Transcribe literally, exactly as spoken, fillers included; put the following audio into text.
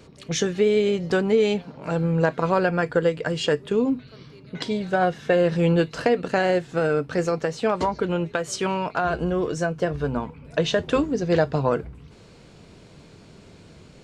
Je vais donner euh, la parole à ma collègue Aïchatou, qui va faire une très brève euh, présentation avant que nous ne passions à nos intervenants. Aïchatou, vous avez la parole.